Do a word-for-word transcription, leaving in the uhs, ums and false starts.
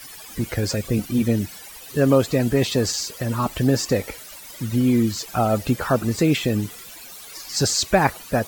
because I think even the most ambitious and optimistic views of decarbonization suspect that